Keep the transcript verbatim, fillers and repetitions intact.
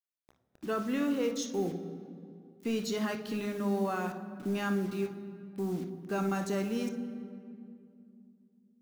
W H O Fiji hakkilinowa nyamdi ku ga majalis